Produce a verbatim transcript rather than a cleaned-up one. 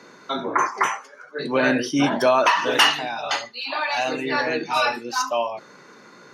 When he got the cow, Ally ran out of the stall.